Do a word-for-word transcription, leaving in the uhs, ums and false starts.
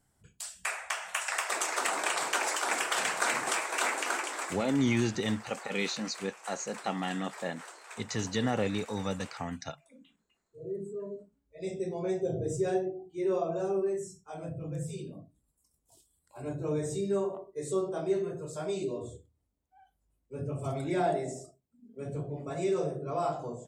When used in preparations with acetaminophen, it is generally over the counter. Por eso, en este momento especial, quiero hablarles a nuestros vecinos, a nuestros vecinos que son también nuestros amigos, nuestros familiares, nuestros compañeros de trabajos,